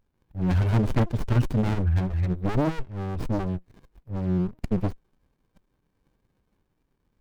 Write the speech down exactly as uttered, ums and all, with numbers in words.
Øh, han har måske ikke det største navn, han, han hjemme, øh, sådan, øh, i det